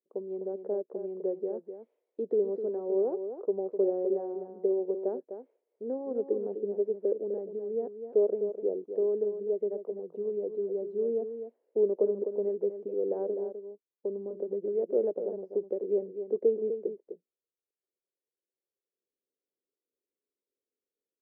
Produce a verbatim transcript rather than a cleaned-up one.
comiendo acá, comiendo allá, y tuvimos una boda como fuera de la de Bogotá. No, no te imaginas, eso fue una lluvia torrencial, todos los días era como lluvia, lluvia, lluvia, uno con, un, con el vestido largo, con un montón de lluvia, pero la pasamos súper bien. ¿Tú qué hiciste?